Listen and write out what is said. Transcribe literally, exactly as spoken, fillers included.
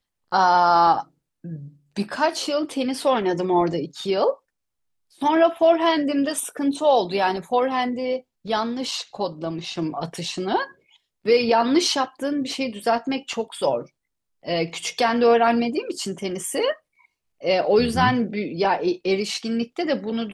Aa, birkaç yıl tenis oynadım orada iki yıl. Sonra forehand'imde sıkıntı oldu. Yani forehand'i yanlış kodlamışım atışını ve yanlış yaptığın bir şeyi düzeltmek çok zor. Ee, küçükken de öğrenmediğim için tenisi, e, o Hı hı. yüzden bü- ya e- erişkinlikte de bunu